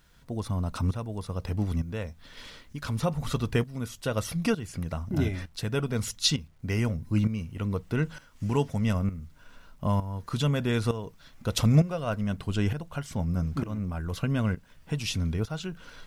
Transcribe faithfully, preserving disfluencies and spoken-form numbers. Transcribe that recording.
보고서나 감사 보고서가 대부분인데 이 감사 보고서도 대부분의 숫자가 숨겨져 있습니다. 예. 제대로 된 수치, 내용, 의미 이런 것들 물어보면 어, 그 점에 대해서 그러니까 전문가가 아니면 도저히 해독할 수 없는 그런 음. 말로 설명을 해 주시는데요. 사실